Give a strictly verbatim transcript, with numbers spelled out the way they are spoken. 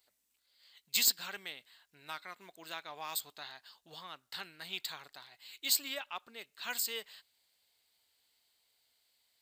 जिस घर में नकारात्मक ऊर्जा का वास होता है वहां धन नहीं ठहरता है। इसलिए अपने घर से